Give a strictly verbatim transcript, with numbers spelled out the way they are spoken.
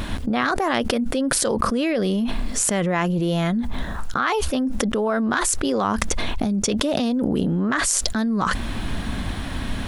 "Now that I can think so clearly," said Raggedy Ann, "I think the door must be locked, and to get in we must unlock it."